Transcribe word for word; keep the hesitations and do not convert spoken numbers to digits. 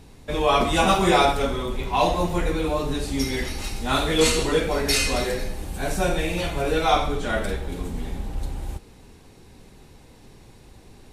तो आप यहाँ को याद कर रहे हो कि how comfortable was this unit, यहाँ के लोग तो बड़े पॉलिटिक्स वाले हैं, ऐसा नहीं है, हर जगह आपको चार टाइप के लोग